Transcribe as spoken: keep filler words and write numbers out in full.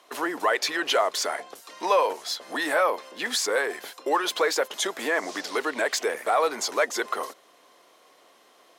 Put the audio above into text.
Delivery right to your job site. Lowe's, we help, you save. Orders placed after two p.m. will be delivered next day. Valid in select zip code.